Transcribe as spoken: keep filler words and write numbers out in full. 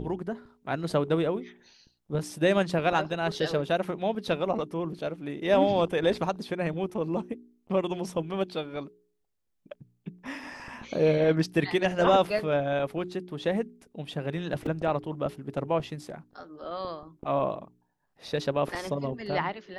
مبروك ده، مع انه سوداوي قوي، بس دايما شغال ده عندنا على كيوت الشاشه، قوي. مش عارف ماما بتشغله على طول، مش عارف ليه. إيه يا ماما ما تقلقش، محدش فينا هيموت والله. برضه مصممه تشغله. آه، مشتركين احنا بصراحة بقى في بجد. في واتشت وشاهد، ومشغلين الافلام دي على طول بقى في البيت اربعة وعشرين ساعه. الله. اه الشاشه بقى في انا الصاله الفيلم اللي وبتاع. عارف